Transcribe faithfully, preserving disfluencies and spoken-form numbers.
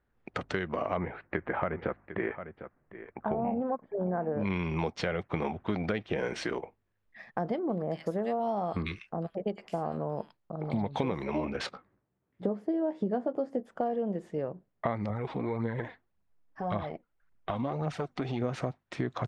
例えば雨降ってて晴れちゃって、晴れちゃって、ああ、荷こ物になう、うる。ん、持ち歩くの僕大嫌いなんですよ。あ、でもね、それは、うん。あの、秀樹さん、あの、あまあ、の、好女みのもん性、ですか。女性は日傘として使えるんですよ。あ、なるほどね。はあ、い。雨傘と日傘っていうカ